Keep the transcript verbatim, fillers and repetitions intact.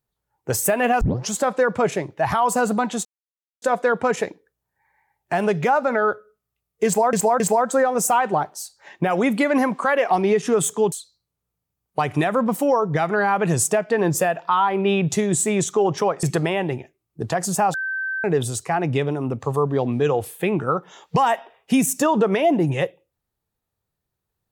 The Senate has a bunch of stuff they're pushing. The House has a bunch of stuff they're pushing. And the governor is, large, is, large, is largely on the sidelines. Now, we've given him credit on the issue of schools. Like never before, Governor Abbott has stepped in and said, I need to see school choice. He's demanding it. The Texas House of Representatives has kind of given him the proverbial middle finger, but he's still demanding it.